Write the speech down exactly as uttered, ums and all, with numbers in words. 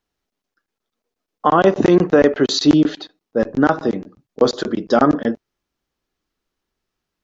I think they perceived that nothing was to be done at